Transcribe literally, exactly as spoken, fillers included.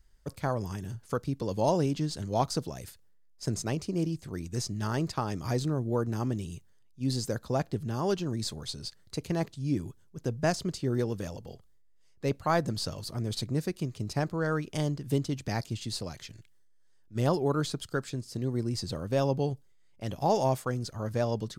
North Carolina for people of all ages and walks of life. Since nineteen eighty-three, this nine-time Eisner Award nominee uses their collective knowledge and resources to connect you with the best material available. They pride themselves on their significant contemporary and vintage back issue selection. Mail order subscriptions to new releases are available, and all offerings are available to